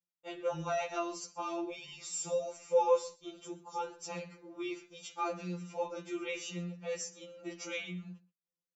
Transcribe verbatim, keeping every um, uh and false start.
and the why else are we so forced into contact with each other for a duration as in the train?